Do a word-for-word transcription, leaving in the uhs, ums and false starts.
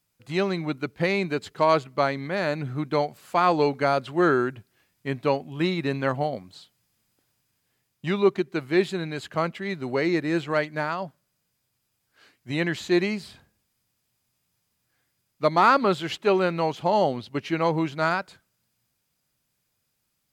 dealing with the pain that's caused by men who don't follow God's word and don't lead in their homes. You look at the vision in this country, the way it is right now, the inner cities, the mamas are still in those homes, but you know who's not?